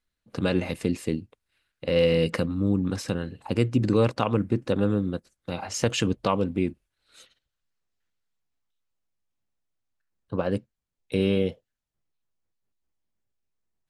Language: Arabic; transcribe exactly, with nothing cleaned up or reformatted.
ملح، فلفل، آه كمون مثلا. الحاجات دي بتغير طعم البيض تماما، ما ما يحسكش بالطعم البيض. وبعدين ايه؟